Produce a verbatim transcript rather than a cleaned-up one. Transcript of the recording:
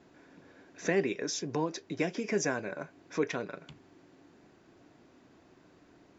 Thaddeus bought Yakikazana for Channa.